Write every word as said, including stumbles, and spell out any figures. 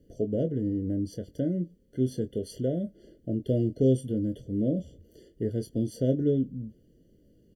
probable et même certain que cet os-là, en tant qu'os d'un être mort, est responsable